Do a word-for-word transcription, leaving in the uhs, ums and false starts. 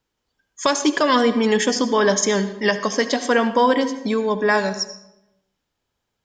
Fue así como disminuyó su población, las cosechas fueron pobres y hubo plagas.